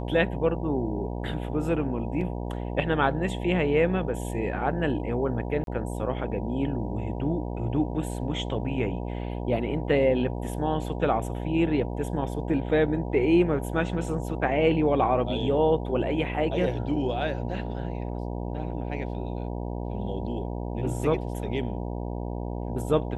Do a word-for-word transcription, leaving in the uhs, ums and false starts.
طلعت برضو في جزر المالديف. احنا ما قعدناش فيها ياما، بس قعدنا ال- هو المكان كان الصراحة جميل، وهدوء هدوء بص مش طبيعي. يعني انت اللي بتسمعه صوت العصافير، يا بتسمع صوت الفام انت ايه، ما بتسمعش مثلا صوت عالي ولا ايوه، عربيات ولا اي حاجة. اي هدوء، أي... ده اهم حاجه اصلا، ده اهم حاجه في ال- في الموضوع، ان انت تيجي بالظبط. تستجم. بالظبط.